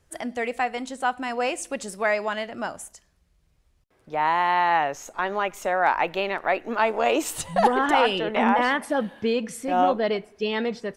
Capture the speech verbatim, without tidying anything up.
and thirty-five inches off my waist, which is where I wanted it most. Yes, I'm like Sarah. I gain it right in my waist. Right, and that's a big signal yep. that it's damaged, that's